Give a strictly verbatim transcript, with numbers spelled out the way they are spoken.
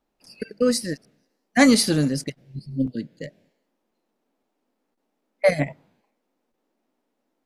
どうしてですか？何するんですか？そのと言って。ええ。